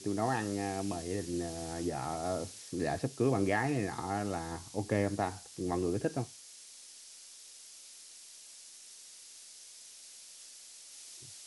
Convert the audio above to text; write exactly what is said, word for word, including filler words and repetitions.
tôi nấu ăn mời gia đình vợ vợ sắp cưới bạn gái này nọ là ok không ta, mọi người có thích không?